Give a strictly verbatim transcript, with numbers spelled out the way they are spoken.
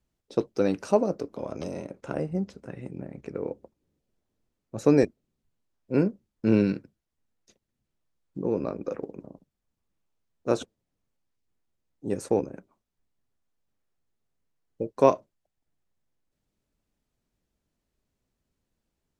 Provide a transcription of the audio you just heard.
ちょっとね、カバとかはね、大変っちゃ大変なんやけど、まあ、そんね、んうん。どうなんだろうな。確か、いや、そうなんや。他、